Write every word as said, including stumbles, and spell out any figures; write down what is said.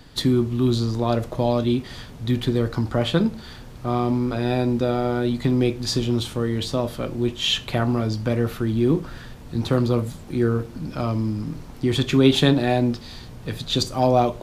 tube loses a lot of quality due to their compression, um, and uh, you can make decisions for yourself at which camera is better for you in terms of your um, your situation, and if it's just all out